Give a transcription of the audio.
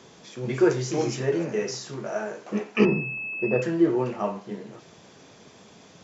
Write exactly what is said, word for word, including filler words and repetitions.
because you see he's wearing the suit ah it definitely won't harm him you know